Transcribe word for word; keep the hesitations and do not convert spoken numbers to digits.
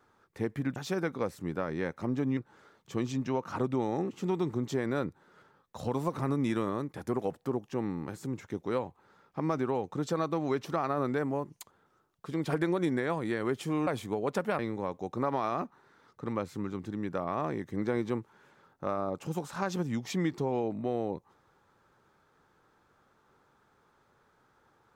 대피를 하셔야 될 것 같습니다. 예, 감전유, 전신주와 가로등, 신호등 근처에는 걸어서 가는 일은 되도록 없도록 좀 했으면 좋겠고요. 한마디로 그렇지 않아도 외출을 안 하는데 뭐 그중 잘된 건 있네요. 예, 외출하시고 어차피 아닌 것 같고 그나마 그런 말씀을 좀 드립니다. 예, 굉장히 좀 아, 초속 사십에서 육십 미터 뭐